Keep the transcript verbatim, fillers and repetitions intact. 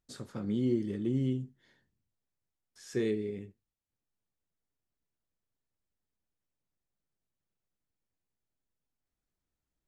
sua família ali. Você.